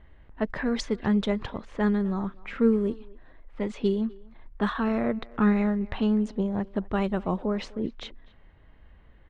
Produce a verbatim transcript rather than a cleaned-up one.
"Accursed ungentle son-in-law, truly," says he, "the hard iron pains me like the bite of a horse-leech."